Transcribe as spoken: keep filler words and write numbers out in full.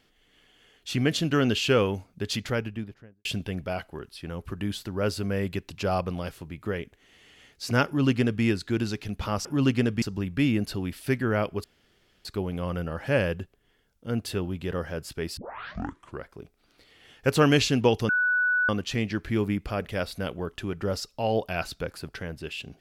She mentioned during the show that she tried to do the transition thing backwards, you know, produce the resume, get the job, and life will be great. It's not really going to be as good as it can possibly really going to possibly be until we figure out what's going on in our head, until we get our headspace correctly. That's our mission both on, on the Change Your P O V podcast network, to address all aspects of transition.